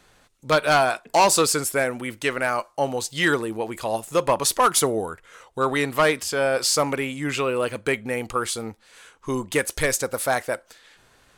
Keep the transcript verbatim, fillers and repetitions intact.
But uh, also since then, we've given out almost yearly what we call the Bubba Sparks Award, where we invite uh, somebody, usually like a big name person, who gets pissed at the fact that